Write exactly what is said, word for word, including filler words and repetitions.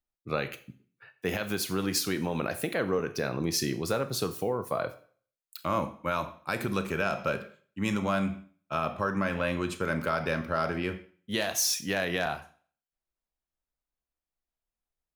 Like they have this really sweet moment. I think I wrote it down. Let me see. Was that episode four or five? Oh, well, I could look it up, but you mean the one, uh, pardon my language, but I'm goddamn proud of you? Yes. Yeah, yeah.